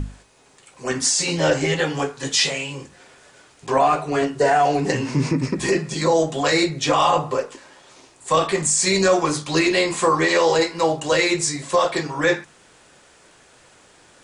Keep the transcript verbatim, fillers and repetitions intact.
when Cena hit him with the chain, Brock went down and did the old blade job, but fucking Cena was bleeding for real. Ain't no blades. He fucking ripped